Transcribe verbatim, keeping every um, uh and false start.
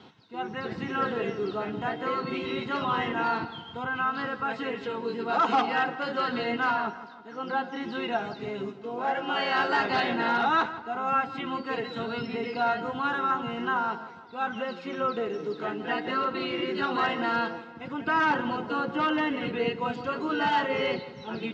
কে দেখছিল রে দুর্গন্ধাতেও বিড়ি জমায় না, তোর নামের পাশে সবুজ বাতি আর তো জ্বলে না। এখন রাত্রি জুইরা কেউ তো আর মায়া লাগায় না, তোর হাসি মুখের ছবি দেখা তোমার ভাঙে না। কার দেখছিল রে দোকানটাতেও বিড়ি জমায় না, এখন তার মতো চলে নিবে কষ্ট গুলারে।